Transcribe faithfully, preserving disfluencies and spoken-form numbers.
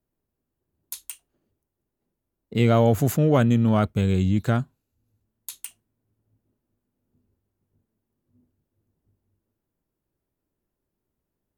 Ìràwọ̀ funfun wà nínú apẹ̀rẹ̀ yíká.